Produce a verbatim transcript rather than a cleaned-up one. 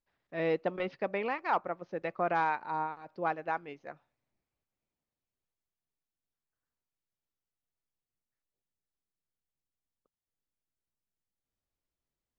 É, também fica bem legal para você decorar a toalha da mesa.